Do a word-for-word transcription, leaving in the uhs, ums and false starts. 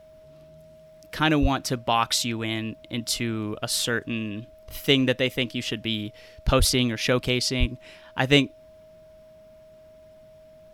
kind of want to box you in into a certain thing that they think you should be posting or showcasing. I think